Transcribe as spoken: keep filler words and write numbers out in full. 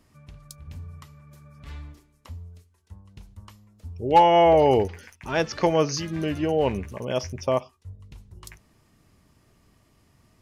Wow! eins Komma sieben Millionen am ersten Tag.